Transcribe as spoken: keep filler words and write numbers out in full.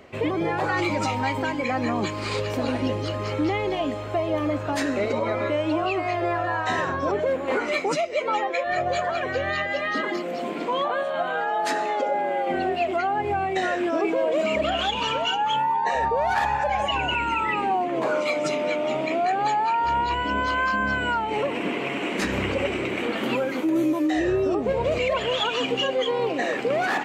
नहीं नहीं पे आने का नहीं पे यूं उसे की मार